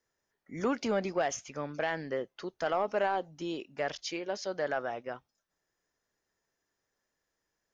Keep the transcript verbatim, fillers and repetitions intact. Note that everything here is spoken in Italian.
L'ultimo di questi comprende tutta l'opera di Garcilaso de la Vega.